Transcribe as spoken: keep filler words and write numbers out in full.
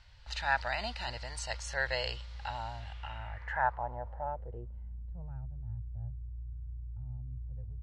trap or any kind of insect survey uh, uh, trap on your property to allow them access um, so that we